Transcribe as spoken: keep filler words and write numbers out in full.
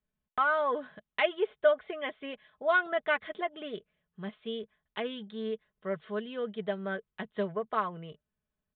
ꯋꯥꯎ! ꯑꯩꯒꯤ ꯁ꯭ꯇꯣꯛꯁꯤꯡ ꯑꯁꯤ ꯋꯥꯡꯅ ꯀꯥꯈꯠꯂꯛꯂꯤ! ꯃꯁꯤ ꯑꯩꯒꯤ ꯄꯣꯔꯠꯐꯣꯂꯤꯑꯣꯒꯤꯗꯃꯛ ꯑꯆꯧꯕ ꯄꯥꯎꯅꯤ꯫